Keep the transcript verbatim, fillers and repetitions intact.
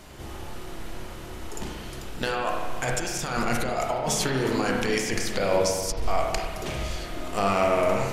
Now, at this time, I've got all three of my basic spells up. Uh,